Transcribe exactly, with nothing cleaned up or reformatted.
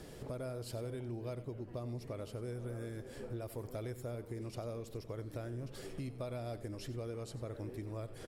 para saber el lugar que ocupamos, para saber eh, la fortaleza que nos ha dado estos cuarenta años y para que nos sirva de base para continuar.